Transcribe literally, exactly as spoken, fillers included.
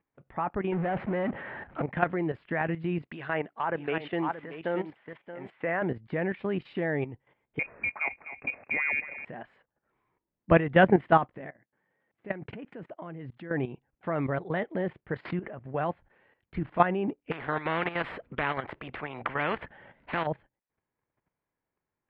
the property investment, uncovering the strategies behind automation, behind automation systems, systems, and Sam is generously sharing his success. But it doesn't stop there. Sam takes us on his journey from relentless pursuit of wealth to finding a harmonious balance between growth, health,